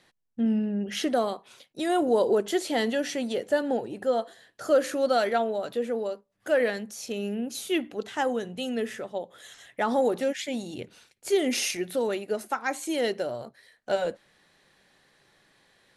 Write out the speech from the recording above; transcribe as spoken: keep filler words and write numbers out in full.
嗯，是的，因为我我之前就是也在某一个特殊的让我就是我个人情绪不太稳定的时候，然后我就是以进食作为一个发泄的